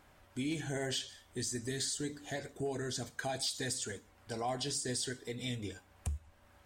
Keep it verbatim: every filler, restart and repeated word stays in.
Bihar is the district headquarters of Kutch District, the largest district in India.